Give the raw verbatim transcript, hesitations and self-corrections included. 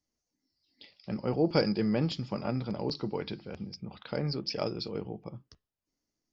Ein Europa, in dem Menschen von anderen ausgebeutet werden, ist noch kein soziales Europa.